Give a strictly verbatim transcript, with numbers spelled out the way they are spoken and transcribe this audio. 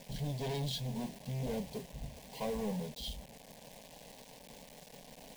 three days he would be at the pyramids.